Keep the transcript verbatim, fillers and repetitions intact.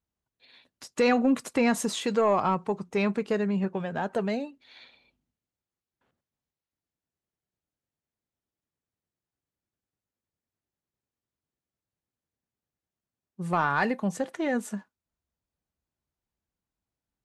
Tu tem algum que tu tenha assistido há pouco tempo e queira me recomendar também? Vale, com certeza.